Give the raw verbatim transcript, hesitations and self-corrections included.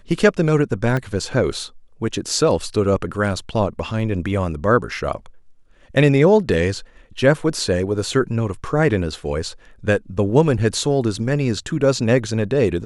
He kept the note at the back of his house, which itself stood up a grass plot behind and beyond the barber shop. And in the old days, Jeff would say with a certain note of pride in his voice that the woman had sold as many as two dozen eggs in a day to the